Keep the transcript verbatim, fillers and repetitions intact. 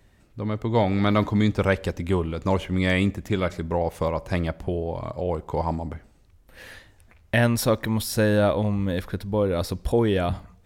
De är på gång, men de kommer ju inte räcka till guldet. Norrköping är inte tillräckligt bra för att hänga på A I K och Hammarby. En sak jag måste säga om I F K Göteborg, alltså Poja.